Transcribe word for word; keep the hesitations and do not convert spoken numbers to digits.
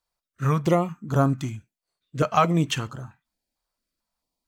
Rudra Granthi, the Agni Chakra.